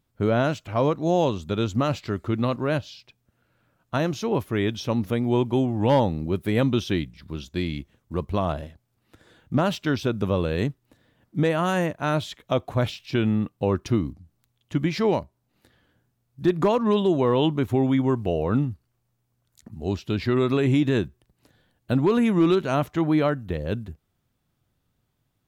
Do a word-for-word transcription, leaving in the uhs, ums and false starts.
who asked how it was that his master could not rest. "I am so afraid something will go wrong with the embassage," was the reply. "Master," said the valet, "may I ask a question or two?" "To be sure." "Did God rule the world before we were born?" "Most assuredly he did." "And will he rule it after we are dead?"